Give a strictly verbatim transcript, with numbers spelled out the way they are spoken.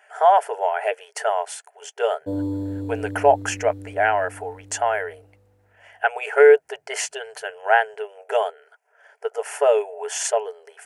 Half of our heavy task was done when the clock struck the hour for retiring, and we heard the distant and random gun that the foe was sullenly